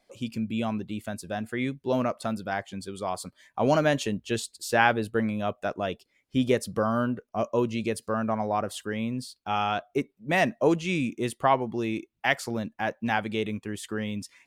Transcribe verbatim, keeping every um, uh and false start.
he can be on the defensive end for you, blowing up tons of actions. It was awesome. I want to mention, just Sav is bringing up that like he gets burned. Uh, O G gets burned on a lot of screens. Uh, it man, O G is probably excellent at navigating through screens